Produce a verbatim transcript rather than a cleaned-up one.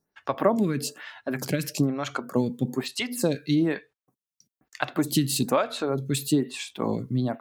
попробовать. Это как раз-таки немножко про попуститься и отпустить ситуацию, отпустить, что меня